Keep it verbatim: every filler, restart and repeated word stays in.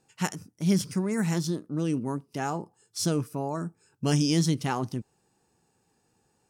ha- his career hasn't really worked out so far, but he is a talented